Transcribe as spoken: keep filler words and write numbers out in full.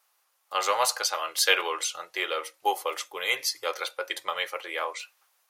Els homes caçaven cérvols, antílops, búfals, conills i altres petits mamífers i aus.